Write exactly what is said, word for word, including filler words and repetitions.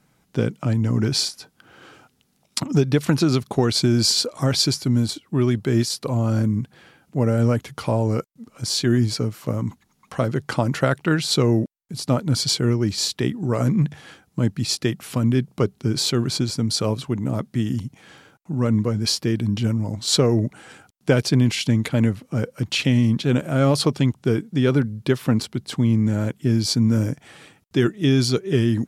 that I noticed. The differences, of course, is our system is really based on what I like to call a, a series of um, private contractors. So it's not necessarily state-run, might be state-funded, but the services themselves would not be run by the state in general. So that's an interesting kind of a, a change. And I also think that the other difference between that is in the there is a